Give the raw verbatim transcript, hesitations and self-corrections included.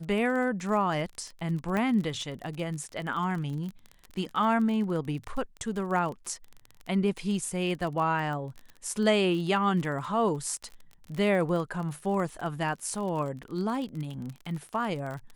bearer draw it and brandish it against an army, the army will be put to the rout. And if he say the while, Slay yonder host, there will come forth of that sword lightning and fire,